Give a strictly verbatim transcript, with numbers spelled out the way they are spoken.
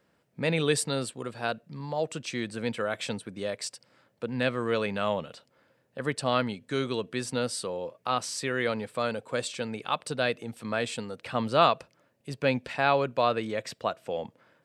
Many listeners would have had multitudes of interactions with Yext, but never really known it. Every time you Google a business or ask Siri on your phone a question, the up-to-date information that comes up is being powered by the Yext platform,